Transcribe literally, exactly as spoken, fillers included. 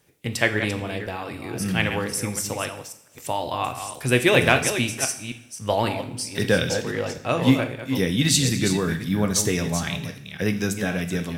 integrity and what I value is kind of where it seems to like fall off. Because I feel like that speaks volumes. It does. Where you're like, oh, you, okay. Yeah, you just use a good word. You want to stay aligned. I think that's that idea of